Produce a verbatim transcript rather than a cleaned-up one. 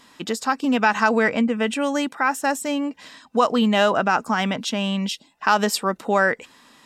Just talking about how we're individually processing what we know about climate change, how this report